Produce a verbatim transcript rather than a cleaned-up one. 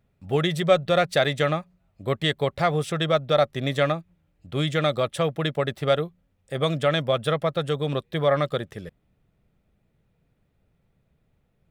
ବୁଡ଼ିଯିବା ଦ୍ୱାରା ଚାରିଜଣ, ଗୋଟିଏ କୋଠା ଭୁଶୁଡ଼ିବା ଦ୍ୱାରା ତିନିଜଣ, ଦୁଇଜଣ ଗଛ ଉପୁଡ଼ି ପଡ଼ିଥିବାରୁ ଏବଂ ଜଣେ ବଜ୍ରପାତ ଯୋଗୁଁ ମୃତ୍ୟୁବରଣ କରିଥିଲେ ।